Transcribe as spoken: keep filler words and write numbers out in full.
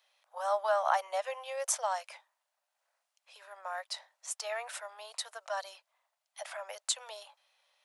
Well, well, I never knew it's like, he remarked, staring from me to the body, and from it to me.